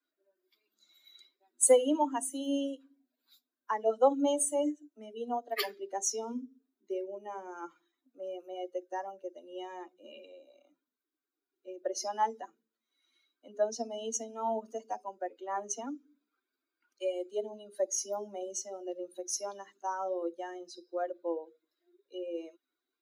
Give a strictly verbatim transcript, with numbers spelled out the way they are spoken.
Seguimos así. A los dos meses me vino otra complicación de una... Me, me detectaron que tenía eh, eh, presión alta. Entonces me dicen, no, usted está con preeclampsia. Eh, tiene una infección, me dice, donde la infección ha estado ya en su cuerpo eh,